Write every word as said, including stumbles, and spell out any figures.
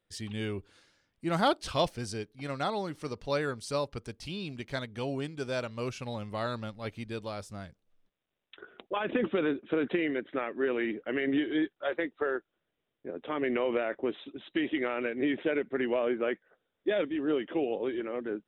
He knew, you know, how tough is it, you know, not only for the player himself, but the team to kind of go into that emotional environment like he did last night? Well, I think for the for the team, it's not really. I mean, you, I think for, you know, Tommy Novak was speaking on it, and he said it pretty well. He's like, yeah, it'd be really cool, you know, to